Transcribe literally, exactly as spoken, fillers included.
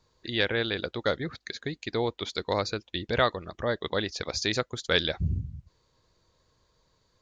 I R Lile tugev juht, kes kõikide ootuste kohaselt viib erakonna praegu valitsevast seisakust välja.